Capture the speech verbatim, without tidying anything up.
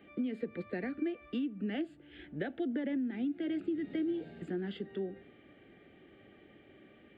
Ние се постарахме и днес да подберем най-интересните теми за нашето